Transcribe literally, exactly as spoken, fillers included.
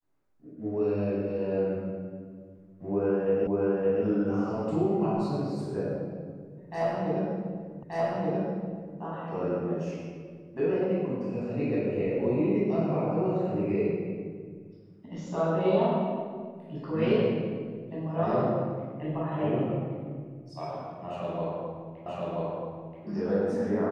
و... و... والخرطوم عاصمة السودان. صح حلو. كده؟ صح حلو. كده؟ صح طيب كده. ماشي. بما انك كنت في الخليج قبل كده، قولي لي اربع دول خليجية. السعودية، امم. الكويت، الإمارات، ايوه. البحرين. ايوه. صح ما شاء الله. ما شاء الله. إجابات سريعة